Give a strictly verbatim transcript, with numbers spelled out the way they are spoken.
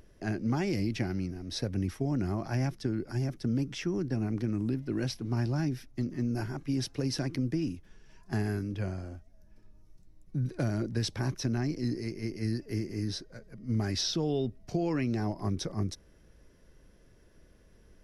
At my age, I mean, I'm seventy-four now, I have to I have to make sure that I'm going to live the rest of my life in, in the happiest place I can be. And uh, uh, this path tonight is, is, is my soul pouring out onto... onto